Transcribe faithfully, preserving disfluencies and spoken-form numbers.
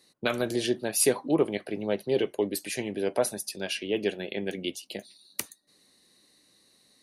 Нам надлежит на всех уровнях принимать меры по обеспечению безопасности нашей ядерной энергетики.